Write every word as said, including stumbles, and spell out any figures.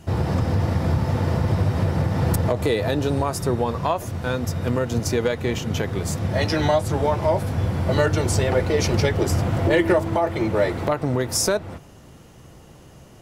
Okay, engine master one off and emergency evacuation checklist. Engine master one off, emergency evacuation checklist. Aircraft parking brake. Parking brake set.